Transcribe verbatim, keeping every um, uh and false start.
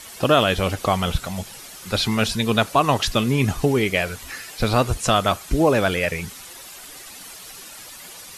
todella iso se kaamelska, mutta tässä myös niin nämä panokset on niin huikeat, että sä saatat saada puolivälierin